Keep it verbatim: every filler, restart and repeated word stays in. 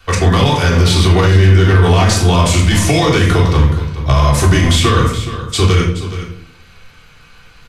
much more mellow, and this is a way maybe they're going to relax the lobsters before they cook them uh, for being served, so that it, so that